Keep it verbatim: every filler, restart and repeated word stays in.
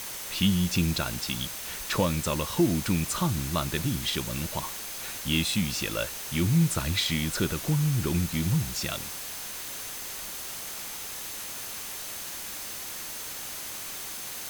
披荆斩棘，创造了厚重灿烂的历史文化，也续写了永载史册的光荣与梦想。